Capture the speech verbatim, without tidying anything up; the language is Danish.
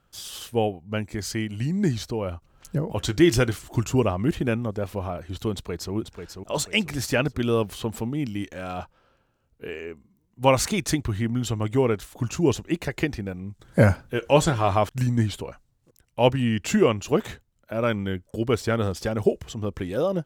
hvor man kan se lignende historier. Jo. Og til dels er det kulturer, der har mødt hinanden, og derfor har historien spredt sig ud. Spredt sig ud. Også enkelte stjernebilleder, som formentlig er... Øh, hvor der er sket ting på himlen, som har gjort, at kulturer, som ikke har kendt hinanden, ja. øh, også har haft lignende historier. Oppe i Tyrens ryg er der en øh, gruppe af stjerner, der hedder Stjernehåb, som hedder Plejaderne,